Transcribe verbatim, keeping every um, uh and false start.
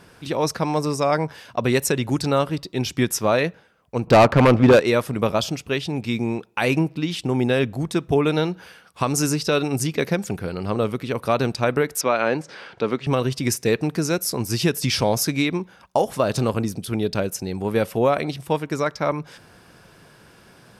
aus, kann man so sagen. Aber jetzt ja die gute Nachricht in Spiel zwei. Und da kann man wieder eher von überraschend sprechen. Gegen eigentlich nominell gute Polinnen haben sie sich da einen Sieg erkämpfen können und haben da wirklich auch gerade im Tiebreak zwei eins da wirklich mal ein richtiges Statement gesetzt und sich jetzt die Chance gegeben, auch weiter noch in diesem Turnier teilzunehmen. Wo wir ja vorher eigentlich im Vorfeld gesagt haben,